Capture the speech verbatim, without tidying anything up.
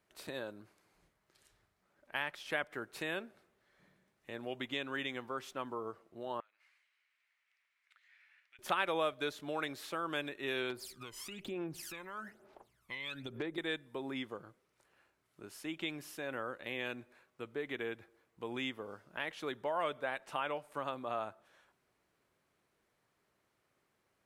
ten. Acts chapter ten, and we'll begin reading in verse number one. The title of this morning's sermon is The Seeking Sinner and the Bigoted Believer. The Seeking Sinner and the Bigoted Believer. I actually borrowed that title from uh,